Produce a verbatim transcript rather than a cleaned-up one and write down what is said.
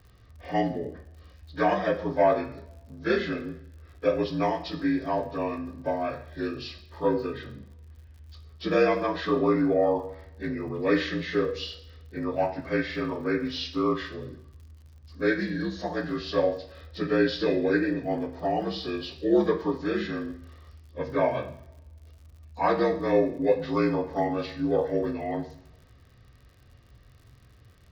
humble. God had provided vision that was not to be outdone by his provision. Today, I'm not sure where you are in your relationships, in your occupation, or maybe spiritually. Maybe you find yourself today still waiting on the promises or the provision of God. I don't know what dream or promise you are holding on